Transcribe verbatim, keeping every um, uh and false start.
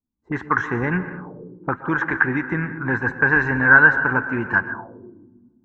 Si és procedent, factures que acreditin les despeses generades per l'activitat.